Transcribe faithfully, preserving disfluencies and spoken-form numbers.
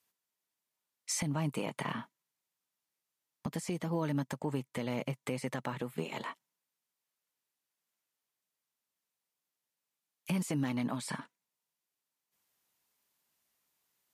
Sen vain tietää. Mutta siitä huolimatta kuvittelee, ettei se tapahdu vielä. Ensimmäinen osa.